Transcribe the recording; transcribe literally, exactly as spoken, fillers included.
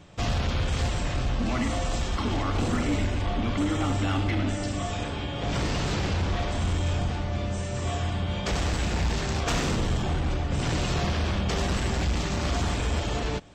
Warning. Core overheating. Nuclear meltdown imminent.